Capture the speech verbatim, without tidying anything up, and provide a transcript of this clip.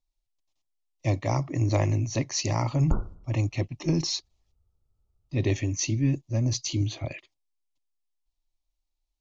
Er gab in seinen sechs Jahren bei den Capitals der Defensive seines Teams Halt.